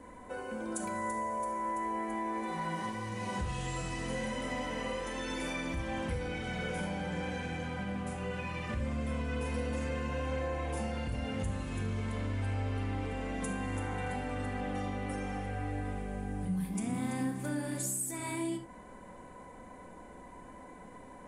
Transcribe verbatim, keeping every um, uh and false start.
Whenever say